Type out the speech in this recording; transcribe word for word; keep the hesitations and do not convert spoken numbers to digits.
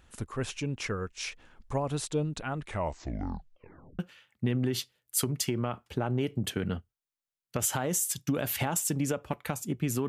the Christian Church, Protestant and Catholic. Nämlich zum Thema Planetentöne. Das heißt, du erfährst in dieser Podcast-Episode